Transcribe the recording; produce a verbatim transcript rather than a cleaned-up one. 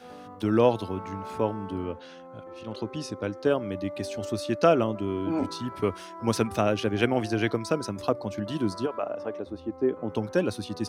de l'ordre d'une forme de euh, philanthropie, c'est pas le terme, mais des questions sociétales, hein, de, Mm. du type. euh, moi, ça me, enfin, je l'avais jamais envisagé comme ça, mais ça me frappe quand tu le dis, de se dire, bah, c'est vrai que la société en tant que telle, la société